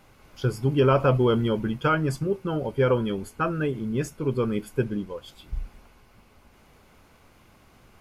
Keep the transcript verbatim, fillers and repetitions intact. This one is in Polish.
"Przez długie lata byłem nieobliczalnie smutną ofiarą nieustannej i niestrudzonej wstydliwości."